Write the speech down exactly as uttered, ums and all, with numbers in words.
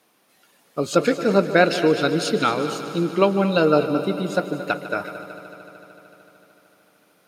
Els efectes adversos addicionals inclouen la dermatitis de contacte.